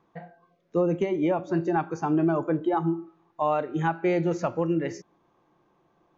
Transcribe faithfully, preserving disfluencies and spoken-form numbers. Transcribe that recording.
तो देखिए ये ऑप्शन चेन आपके सामने मैं ओपन किया हूँ और यहाँ पे जो सपोर्ट